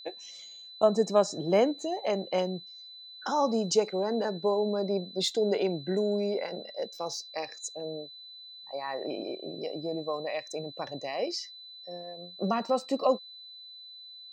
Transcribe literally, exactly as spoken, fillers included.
Want het was lente en, en al die jacaranda bomen die bestonden in bloei. En het was echt een... Nou ja, j- j- jullie wonen echt in een paradijs. Um, maar het was natuurlijk ook